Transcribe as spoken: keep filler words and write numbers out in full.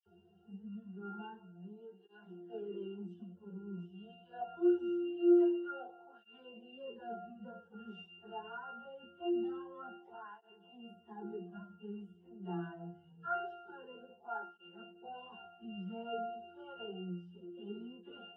Numa vida feliz por um dia, fugir daquela correria da vida frustrada e pegar uma cara, quem sabe, pra felicidade. A história do Quatro Repórteres já é diferente. Ele